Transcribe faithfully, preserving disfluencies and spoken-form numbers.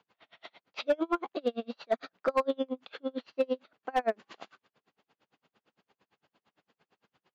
Tim is going to see Bert.